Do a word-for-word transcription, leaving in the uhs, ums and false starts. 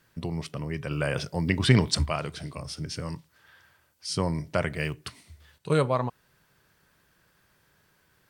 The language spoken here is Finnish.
tunnustanut itselleen ja on niin kuin sinut sen päätöksen kanssa, niin se on, se on tärkeä juttu. Toi on varmaan